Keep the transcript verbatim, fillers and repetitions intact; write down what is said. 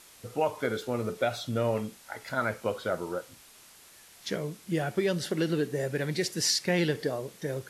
the book that is one of the best known iconic books ever written. Joe, yeah, I put you on the spot a little bit there, but I mean, just the scale of Dale, Dale